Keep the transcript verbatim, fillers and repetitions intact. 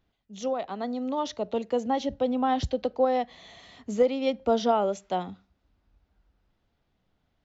Джой, она немножко, только значит понимаешь, что такое зареветь пожалуйста.